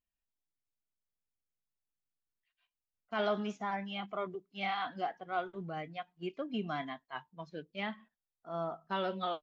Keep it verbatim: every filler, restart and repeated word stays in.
Kalau misalnya produknya nggak terlalu banyak gitu gimana, Tah? Maksudnya eh, kalau